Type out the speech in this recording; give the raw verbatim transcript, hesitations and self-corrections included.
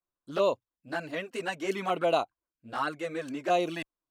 Low, ನನ್ ಹೆಂಡ್ತಿನ ಗೇಲಿ ಮಾಡ್ಬೇಡ. ನಾಲ್ಗೆ ಮೇಲ್ ನಿಗಾ ಇರ್ಲಿ.